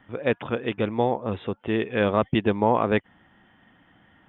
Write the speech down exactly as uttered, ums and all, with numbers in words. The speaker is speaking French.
être également sauté rapidement avec